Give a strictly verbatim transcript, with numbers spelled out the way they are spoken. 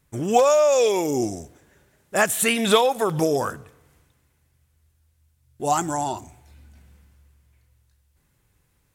Whoa, that seems overboard. Well, I'm wrong.